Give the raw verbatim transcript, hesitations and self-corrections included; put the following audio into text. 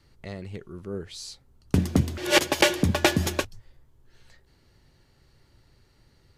and hit reverse.